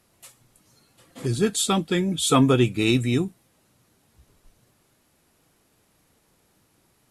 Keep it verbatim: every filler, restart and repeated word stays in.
Is it something somebody gave you?